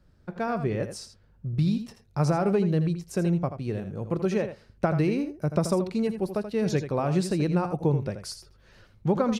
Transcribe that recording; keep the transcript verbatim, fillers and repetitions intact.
nějaká věc být a zároveň nebýt cenným papírem. Jo? Protože tady ta soudkyně v podstatě řekla, že se jedná o kontext. V okamžiku,